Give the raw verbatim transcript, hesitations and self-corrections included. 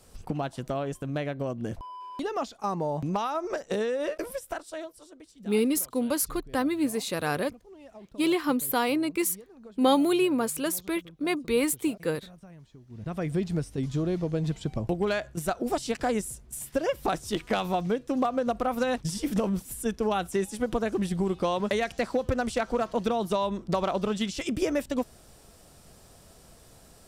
Kumacie to, jestem mega godny. Ile masz ammo? Mam yy, wystarczająco, żeby ci dać. Mianis kumbas khud tami shararat. Yele hamsaye nagis mamuli masla spit me bezti kar. Dawaj, wyjdźmy z tej dziury, bo będzie przypał. W ogóle zauważ, jaka jest strefa ciekawa. My tu mamy naprawdę dziwną sytuację. Jesteśmy pod jakąś górką. Jak te chłopy nam się akurat odrodzą. Dobra, odrodzili się i bijemy w tego...